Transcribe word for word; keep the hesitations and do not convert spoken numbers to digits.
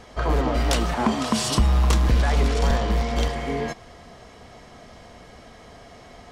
Coming to my friend's house, bagging friends.